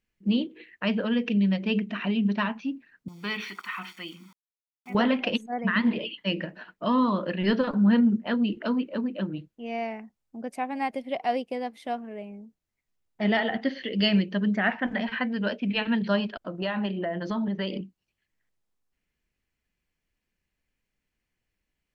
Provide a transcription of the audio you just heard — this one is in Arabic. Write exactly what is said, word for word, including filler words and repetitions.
اتنين عايزة أقول لك إن نتايج التحاليل بتاعتي perfect حرفيًا، إيه ده ولا كأن بتهزري؟ عندي أي حاجة. آه، الرياضة مهم أوي، أوي، أوي، أوي. ياه! ما كنتش عارفة إنها هتفرق أوي كده في شهر يعني. آه، لأ، لأ تفرق جامد. طب أنتِ عارفة إن أي حد دلوقتي بيعمل diet أو بيعمل نظام غذائي